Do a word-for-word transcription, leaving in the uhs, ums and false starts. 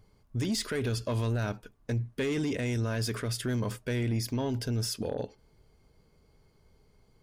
These craters overlap, and Bailey A lies across the rim of Bailey's mountainous wall.